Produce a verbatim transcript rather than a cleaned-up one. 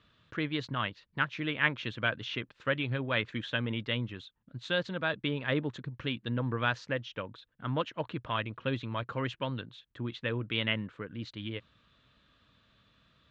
previous night, naturally anxious about the ship threading her way through so many dangers, uncertain about being able to complete the number of our sledge dogs, and much occupied in closing my correspondence, to which there would be an end for at least a year.